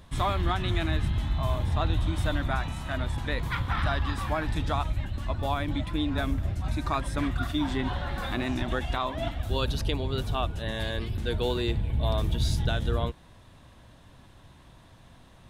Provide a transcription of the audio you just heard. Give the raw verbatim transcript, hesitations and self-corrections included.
Saw him running and I uh, saw the two center backs kind of split. So I just wanted to drop a ball in between them to cause some confusion, and then it worked out. Well, it just came over the top and the goalie um, just dived the wrong